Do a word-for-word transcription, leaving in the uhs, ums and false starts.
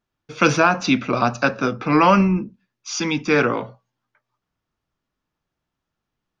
Frassati plot at the Pelon Cimitero.